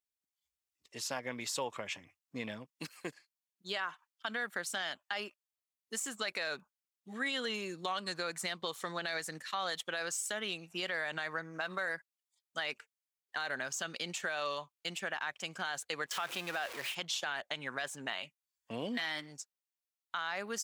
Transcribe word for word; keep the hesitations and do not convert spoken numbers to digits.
it's not going to be soul crushing, you know? Yeah, one hundred percent. I, this is like a really long ago example from when I was in college, but I was studying theater and I remember like, I don't know, some intro, intro to acting class. They were talking about your headshot and your resume. Mm. And I was